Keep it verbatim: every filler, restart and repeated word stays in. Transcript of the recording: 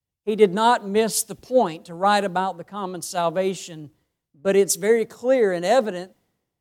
He did not miss the point to write about the common salvation, but it's very clear and evident